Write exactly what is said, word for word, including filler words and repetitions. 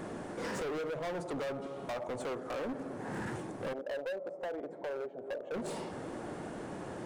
So we have a harness to guard our conserved current, and I'm going to study its correlation functions.